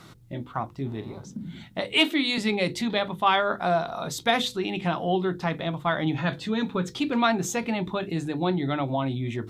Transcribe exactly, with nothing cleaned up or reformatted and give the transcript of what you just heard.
impromptu videos. If you're using a tube amplifier, uh, especially any kind of older type amplifier, and you have two inputs, keep in mind the second input is the one you're going to want to use your